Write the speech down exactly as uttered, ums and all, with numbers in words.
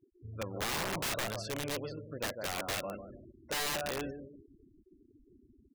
the wrong button, assuming it was the protect dial button, that is